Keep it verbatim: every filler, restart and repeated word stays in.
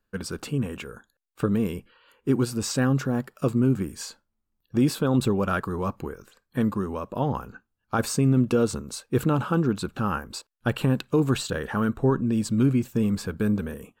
But as a teenager, for me, it was the soundtrack of movies. These films are what I grew up with, and grew up on. I've seen them dozens, if not hundreds of times. I can't overstate how important these movie themes have been to me,